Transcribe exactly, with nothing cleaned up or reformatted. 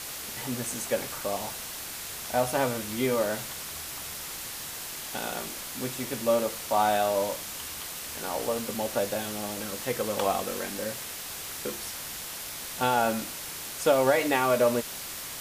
and this is gonna crawl. I also have a viewer, um, which you could load a file, and I'll load the multi-demo, and it'll take a little while to render. Oops. Um, so right now it only